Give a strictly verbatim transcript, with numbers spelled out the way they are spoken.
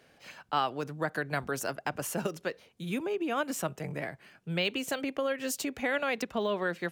uh, with record numbers of episodes, but you may be onto something there. Maybe some people are just too paranoid to pull over if you're